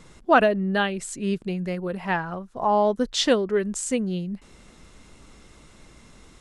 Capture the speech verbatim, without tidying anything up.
What a nice evening they would have, all the children singing.